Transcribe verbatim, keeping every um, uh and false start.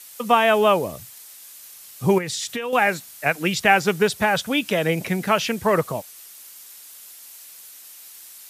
Vailoa, who is still, as at least as of this past weekend, in concussion protocol.